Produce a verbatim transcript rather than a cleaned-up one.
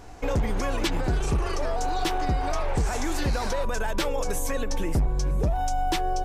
No be willing. I usually don't beg, but I don't want the ceiling, please.